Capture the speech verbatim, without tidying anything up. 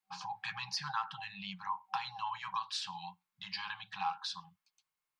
Fu è menzionato nel libro "I Know You Got Soul" di Jeremy Clarkson.